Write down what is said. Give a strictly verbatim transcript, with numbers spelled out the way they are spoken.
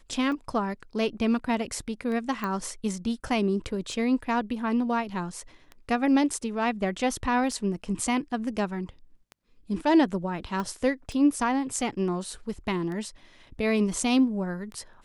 Champ Clark, late Democratic Speaker of the House, is declaiming to a cheering crowd behind the White House, "Governments derive their just powers from the consent of the governed." In front of the White House, thirteen silent sentinels with banners bearing the same words,